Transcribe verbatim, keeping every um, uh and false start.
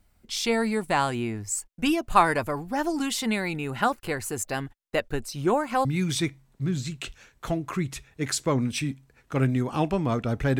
Share your values. Be a part of a revolutionary new healthcare system that puts your health... Music, music, concrete exponent. She got a new album out. I played